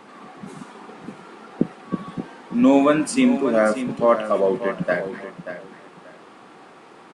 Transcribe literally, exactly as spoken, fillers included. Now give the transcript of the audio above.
No one seemed to have thought about it that way.